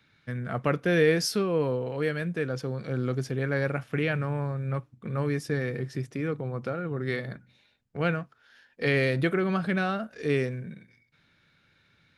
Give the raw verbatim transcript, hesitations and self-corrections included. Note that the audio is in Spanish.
En- aparte de eso, obviamente la segun- eh, lo que sería la Guerra Fría no, no, no hubiese existido como tal, porque, bueno, eh, yo creo que más que nada,